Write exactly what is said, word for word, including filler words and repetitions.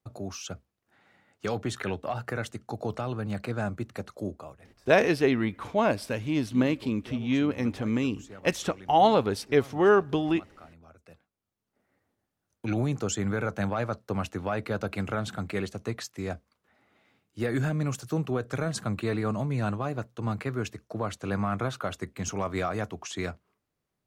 kuussa ja opiskellut ahkerasti koko talven ja kevään pitkät kuukaudet. That is a request that he is making to you and to me. It's to all of us. If we're belie- Luin tosin verraten vaivattomasti vaikeatakin ranskankielistä tekstiä, ja yhä minusta tuntuu, että ranskan kieli on omiaan vaivattoman kevyesti kuvastelemaan raskaastikin sulavia ajatuksia,